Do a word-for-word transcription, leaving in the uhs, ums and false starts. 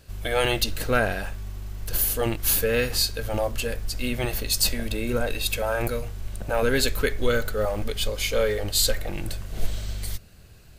we only declare the front face of an object, even if it's two D like this triangle. Now there is a quick workaround which I'll show you in a second.